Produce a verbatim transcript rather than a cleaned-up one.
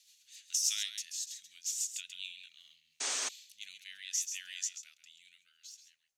a scientist who was studying, um, you know, various theories about the universe and everything.